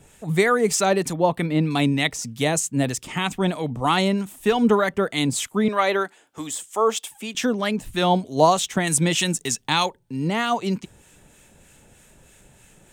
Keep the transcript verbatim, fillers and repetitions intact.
Very excited to welcome in my next guest, and that is Catherine O'Brien, film director and screenwriter, whose first feature-length film, Lost Transmissions, is out now in theaters.